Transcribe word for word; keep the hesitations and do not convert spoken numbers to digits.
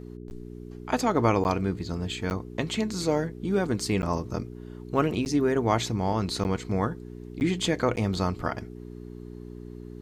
I talk about a lot of movies on this show, and chances are you haven't seen all of them. Want an easy way to watch them all and so much more? You should check out Amazon Prime.